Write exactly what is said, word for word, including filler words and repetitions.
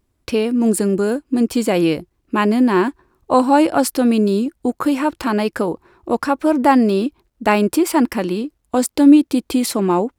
थे मुंजोंबो मोनथिजायो, मानोना अह'य अष्टमीनि उखैहाब थानायखौ अखाफोर दाननि दाइनथि सानखालि अष्टमी तिथि समाव